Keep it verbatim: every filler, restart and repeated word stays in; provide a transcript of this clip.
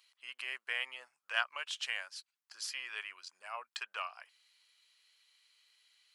He gave Banyan that much chance to see that he was now to die.